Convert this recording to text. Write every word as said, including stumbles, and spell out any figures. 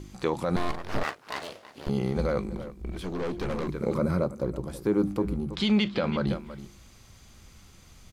ってお金になんか食料行ってなんかお金払ったりとかしてる時に金利ってあんまり